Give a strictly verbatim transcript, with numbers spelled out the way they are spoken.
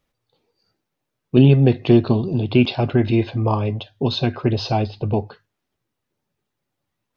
William McDougall in a detailed review for "Mind" also criticized the book.